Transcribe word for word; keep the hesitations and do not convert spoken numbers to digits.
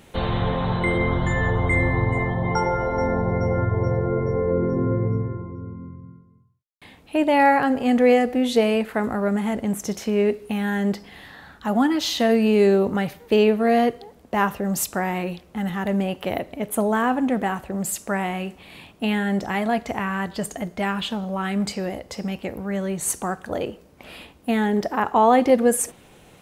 Hey there, I'm Andrea Bouget from Aromahead Institute, and I want to show you my favorite bathroom spray and how to make it. It's a lavender bathroom spray, and I like to add just a dash of lime to it to make it really sparkly. And uh, all I did was